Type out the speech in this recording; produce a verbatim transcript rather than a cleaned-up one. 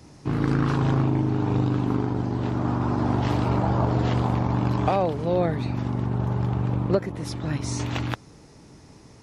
Oh, Lord. Look at this place.